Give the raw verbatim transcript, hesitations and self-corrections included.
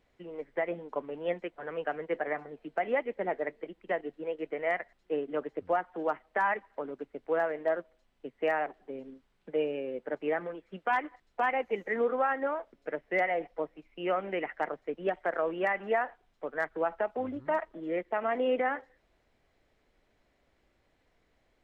innecesaria es inconveniente económicamente para la municipalidad, que esa es la característica que tiene que tener eh, lo que se pueda subastar o lo que se pueda vender que sea de, de propiedad municipal, para que el tren urbano proceda a la disposición de las carrocerías ferroviarias por una subasta pública, uh-huh. y de esa manera